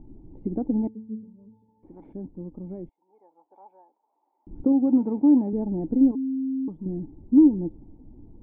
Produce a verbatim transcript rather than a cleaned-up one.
Всегда-то меня какие-то совершенства в окружающем мире раздражают. Кто угодно другой, наверное, принял сложное. Ну,